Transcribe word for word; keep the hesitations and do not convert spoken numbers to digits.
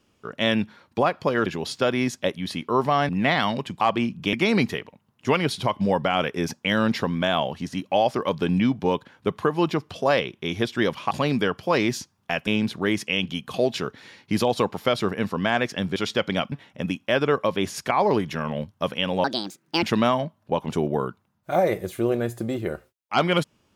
and Black Player Visual Studies at U C Irvine, now to hobby gaming table. Joining us to talk more about it is Aaron Trammell. He's the author of the new book, The Privilege of Play, A History of How to Claim Their Place at Games, Race, and Geek Culture. He's also a professor of informatics and visual stepping up and the editor of a scholarly journal of analog games. Aaron Trammell, welcome to A Word. Hi, it's really nice to be here. I'm going to